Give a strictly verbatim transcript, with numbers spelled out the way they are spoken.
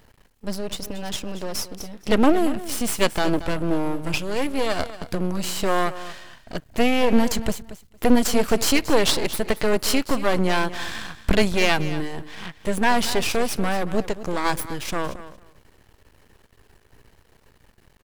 базуючись на нашому досвіді. Для мене всі свята, напевно, важливі, тому що ти наче, ти наче їх очікуєш, і це таке очікування приємне. Ти знаєш, що щось має бути класне, що